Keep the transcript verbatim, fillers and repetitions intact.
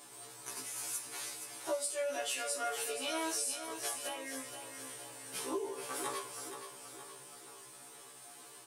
Poster that shows how everything is. There. Ooh.